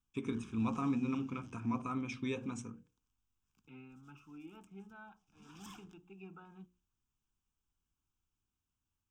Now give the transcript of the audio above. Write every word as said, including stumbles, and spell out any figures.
فكرتي في المطعم ان انا ممكن افتح مطعم مشويات مثلا. آه، مشويات هنا آه، ممكن تتجه بقى